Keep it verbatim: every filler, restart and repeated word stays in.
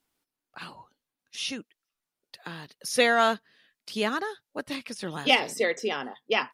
oh, shoot. Uh, Sarah Tiana? What the heck is her last yeah, name? Yeah, Sarah Tiana. Yeah.